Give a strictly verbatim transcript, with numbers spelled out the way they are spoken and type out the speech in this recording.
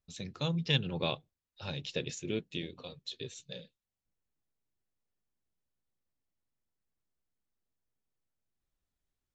ませんかみたいなのが、はい、来たりするっていう感じですね。